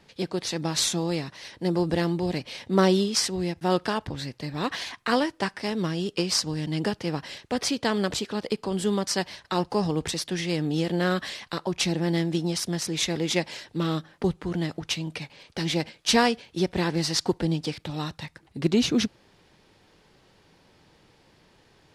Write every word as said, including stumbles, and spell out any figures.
jako třeba soja nebo brambory, mají svoje velká pozitiva, ale také mají i svoje negativa. Patří tam například i konzumace alkoholu, přestože je mírná a o červeném víně jsme slyšeli, že má podpůrné účinky. Takže čaj je právě ze skupiny těchto látek. Když už